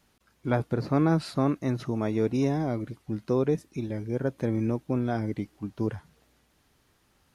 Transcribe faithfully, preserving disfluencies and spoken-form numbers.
Las personas son en su mayoría agricultores y la guerra terminó con la agricultura.